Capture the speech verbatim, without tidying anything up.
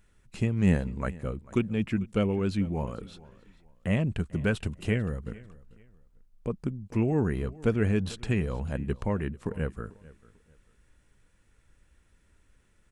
Kim in like a good-natured fellow as he was, and took the best of care of him. But the glory of Featherhead's tale had departed forever.